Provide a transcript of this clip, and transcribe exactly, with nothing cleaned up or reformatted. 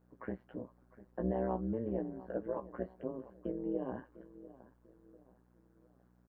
crystal, and there are millions of rock crystals in the earth.